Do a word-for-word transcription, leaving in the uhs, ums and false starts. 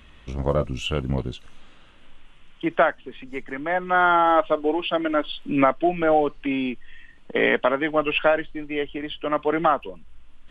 όσον αφορά τους δημότες? Κοιτάξτε, συγκεκριμένα θα μπορούσαμε να, να πούμε ότι ε, παραδείγματος χάρη στην διαχείριση των απορριμμάτων,